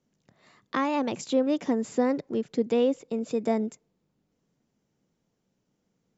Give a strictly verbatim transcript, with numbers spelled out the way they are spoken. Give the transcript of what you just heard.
I am extremely concerned with today's incident